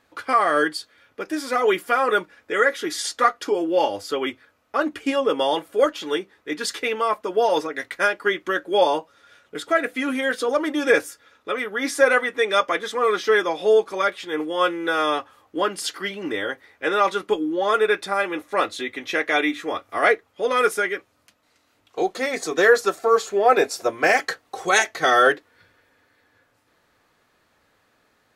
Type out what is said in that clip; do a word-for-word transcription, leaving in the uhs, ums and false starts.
cards, but this is how we found them. They were actually stuck to a wall, so we unpeeled them all. Unfortunately, they just came off the walls like a concrete brick wall. There's quite a few here, so let me do this. Let me reset everything up. I just wanted to show you the whole collection in one uh, one screen there, and then I'll just put one at a time in front so you can check out each one. All right, hold on a second. Okay, so there's the first one. It's the Mac Quack card.